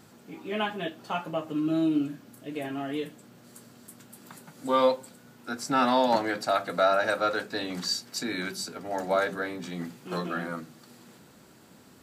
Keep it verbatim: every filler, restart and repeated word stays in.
You're not going to talk about the moon again, are you? Well, that's not all I'm going to talk about. I have other things, too. It's a more wide-ranging program. Mm-hmm.